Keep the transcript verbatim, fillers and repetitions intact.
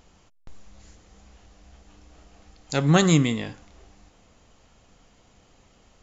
обмани меня